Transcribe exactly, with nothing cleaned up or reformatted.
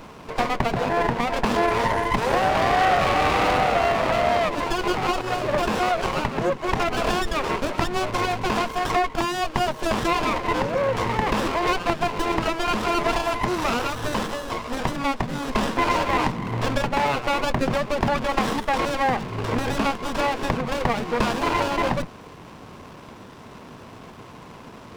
Que yo te pollo la puta hueva, me di la puta de su hueva, y con la